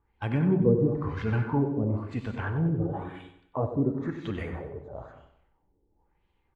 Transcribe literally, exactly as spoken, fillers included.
आगामी बजेट घोषणाको अनिश्चितताले मलाई असुरक्षित तुल्याइरहेको छ।